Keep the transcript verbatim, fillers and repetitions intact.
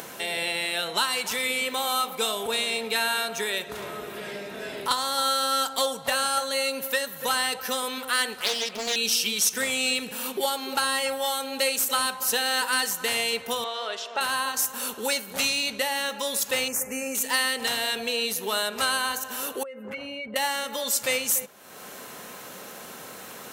I dream of going and dream. Ah, oh darling, fifth flag come and aid me, she screamed. One by one they slapped her as they pushed past. With the devil's face these enemies were masked. With the devil's face